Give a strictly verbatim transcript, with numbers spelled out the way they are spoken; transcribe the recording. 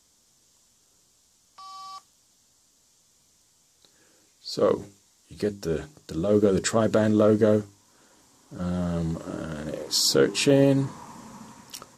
So you get the, the logo, the Tri-Band logo, um, and it's searching.